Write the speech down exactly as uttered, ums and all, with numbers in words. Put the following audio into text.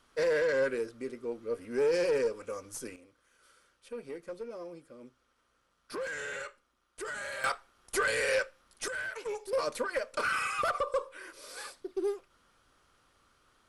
Baddest Billy Goat Gruff you ever done seen. So here he comes along, he come. Trip, trip, trip, trip, oops, I tripped.